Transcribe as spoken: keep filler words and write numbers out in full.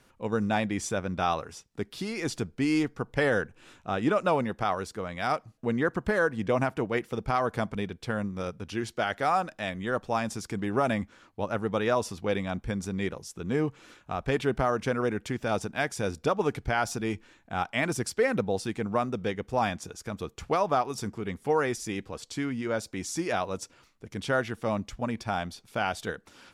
over ninety-seven dollars. The key is to be prepared. Uh, you don't know when your power is going out. When you're prepared, you don't have to wait for the power company to turn the, the juice back on, and your appliances can be running while everybody else is waiting on pins and needles. The new uh, Patriot Power Generator two thousand X has double the capacity uh, and is expandable so you can run the big appliances. Comes with twelve outlets, including four A C plus two U S B C outlets that can charge your phone twenty times faster.